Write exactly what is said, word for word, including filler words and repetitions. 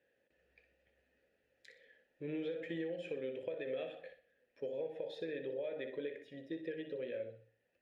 Nous nous appuyerons sur le droit des marques pour renforcer les droits des collectivités territoriales.